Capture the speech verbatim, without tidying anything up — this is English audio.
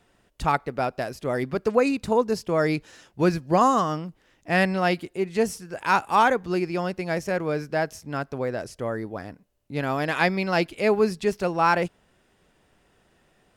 talked about that story. But the way he told the story was wrong. And like, it just uh, audibly, the only thing I said was, that's not the way that story went, you know? And I mean, like, it was just a lot of